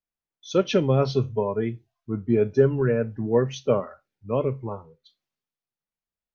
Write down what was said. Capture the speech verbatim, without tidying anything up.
Such a massive body would be a dim red dwarf star, not a planet.